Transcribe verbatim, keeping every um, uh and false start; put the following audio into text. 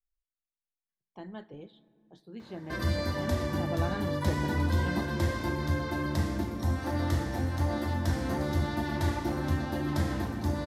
Tanmateix, estudis genètics recents revelaren estreta relació amb els